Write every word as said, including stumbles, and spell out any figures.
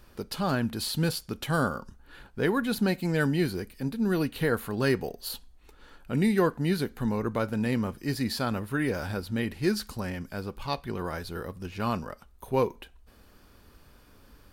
The Time dismissed the term. They were just making their music and didn't really care for labels. A New York music promoter by the name of Izzy Sanabria has made his claim as a popularizer of the genre. Quote,